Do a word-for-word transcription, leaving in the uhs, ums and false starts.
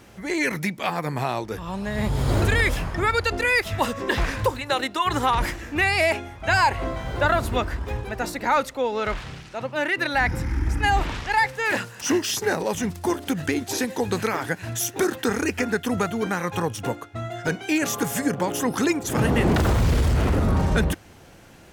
weer diep ademhaalde. Oh nee. Terug! We moeten terug! Oh, nee, toch niet naar die doornhaag? Nee, daar! Dat rotsblok. Met dat stuk houtskool erop. Dat op een ridder lijkt. Snel, daarachter! Zo snel als hun korte beentjes hen konden dragen, spurte Rick en de troubadour naar het rotsblok. Een eerste vuurbal sloeg links van hen in. Een